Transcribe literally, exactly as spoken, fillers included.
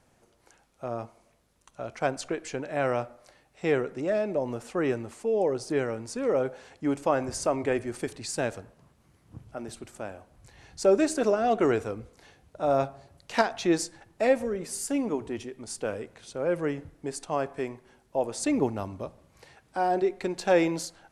uh, a transcription error here at the end on the three and the four as zero and zero, you would find this sum gave you fifty-seven, and this would fail. So this little algorithm uh, catches every single digit mistake, so every mistyping of a single number, and it contains